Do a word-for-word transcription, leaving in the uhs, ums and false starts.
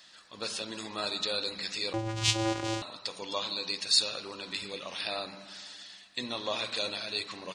وبث منهما رجالا كثيرا واتقوا الله الذي تساءلون به والأرحام إن الله كان عليكم رقيبا